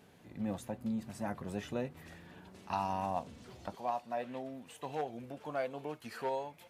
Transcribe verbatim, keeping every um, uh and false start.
my ostatní jsme se nějak rozešli a taková najednou z toho humbuku najednou bylo ticho